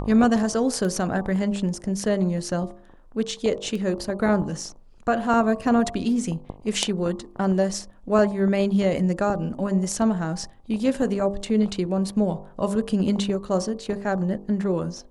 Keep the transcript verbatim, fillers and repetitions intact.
Your mother has also some apprehensions concerning yourself, which yet she hopes are groundless. But however cannot be easy, if she would, unless, while you remain here in the garden or in this summer house, you give her the opportunity once more of looking into your closet, your cabinet, and drawers.